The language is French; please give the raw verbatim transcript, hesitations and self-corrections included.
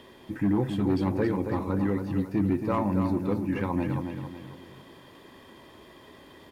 Les plus lourds se désintègrent par radioactivité bêta en isotopes du germanium.